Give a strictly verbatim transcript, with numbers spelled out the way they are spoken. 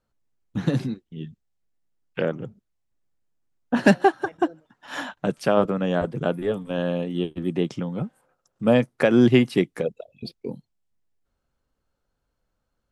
चलो। अच्छा हो तूने याद दिला दिया, मैं ये भी देख लूंगा। मैं कल ही चेक करता हूँ इसको।